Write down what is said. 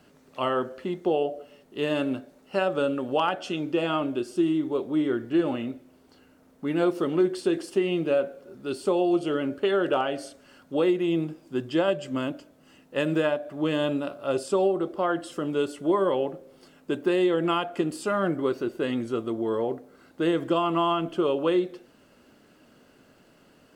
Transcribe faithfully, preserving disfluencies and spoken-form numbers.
Are people in heaven watching down to see what we are doing? We know from Luke sixteen that the souls are in paradise waiting the judgment, and that when a soul departs from this world, that they are not concerned with the things of the world. They have gone on to await